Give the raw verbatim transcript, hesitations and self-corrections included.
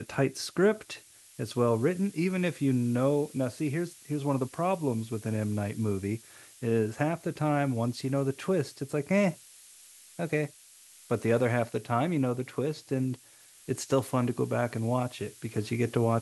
a tight script. It's well written, even if you know. Now, see, here's here's one of the problems with an M. Night movie, is half the time, once you know the twist, it's like, eh, okay. But the other half the time, you know the twist, and it's still fun to go back and watch it because you get to watch